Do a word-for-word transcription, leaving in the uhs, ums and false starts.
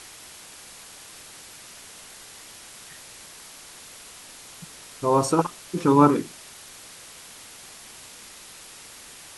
هو الصراحة شوارع.